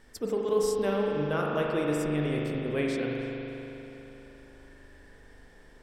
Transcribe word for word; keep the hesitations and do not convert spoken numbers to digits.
So with a little snow, not likely to see any accumulation.